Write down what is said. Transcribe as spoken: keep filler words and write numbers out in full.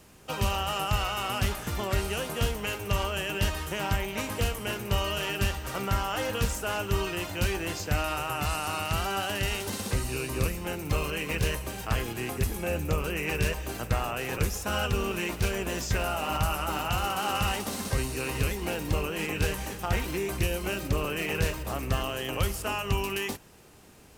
Salule koide shai yo yo men noire heilige men noire dai ro salule koide shai yo yo men noire heilige men noire anai ro salule